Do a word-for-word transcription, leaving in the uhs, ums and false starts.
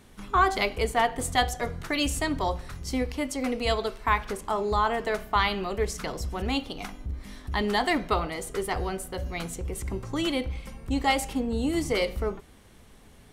project is that the steps are pretty simple, so your kids are going to be able to practice a lot of their fine motor skills when making it. Another bonus is that once the rain stick is completed, you guys can use it for